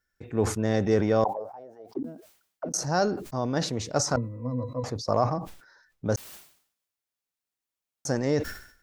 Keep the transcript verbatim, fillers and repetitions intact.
له في نادي رياضه او حاجه زي كده اسهل. هو ماشي مش اسهل من المعنى الحرفي بصراحه، بس مثلا ايه